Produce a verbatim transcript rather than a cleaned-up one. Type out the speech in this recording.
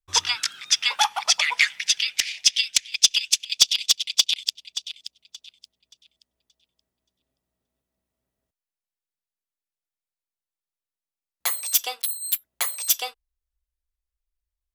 Chicken.